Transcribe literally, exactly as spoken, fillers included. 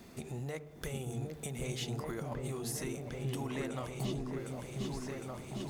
neck pain in Haitian Creole. You say, do let not Haitian Creole.